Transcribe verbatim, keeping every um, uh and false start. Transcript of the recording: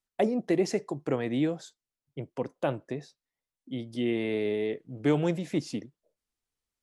hay intereses comprometidos importantes y que veo muy difícil